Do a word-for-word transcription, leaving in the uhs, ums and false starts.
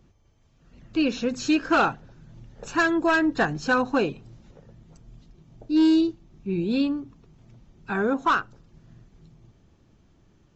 第十七课，参观展销会。一、语音儿化。